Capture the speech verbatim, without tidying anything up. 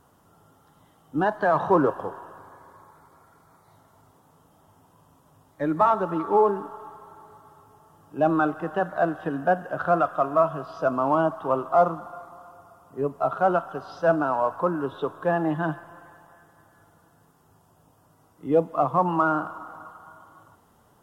متى خلقوا؟ البعض بيقول لما الكتاب قال في البدء خلق الله السماوات والأرض، يبقى خلق السماء وكل سكانها، يبقى هم